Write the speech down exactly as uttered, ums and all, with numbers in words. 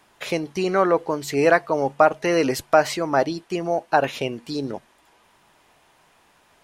Gentino lo considera como parte del espacio marítimo argentino.